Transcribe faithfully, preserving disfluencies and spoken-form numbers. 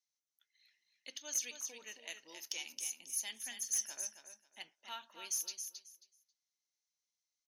It was recorded at Wolfgang's in San Francisco and Park West.